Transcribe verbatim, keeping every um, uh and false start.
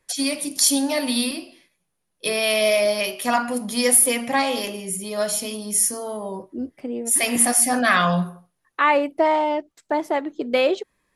tia que tinha ali, é, que ela podia ser para eles. E eu achei isso Incrível. sensacional. Aí até tu percebe que desde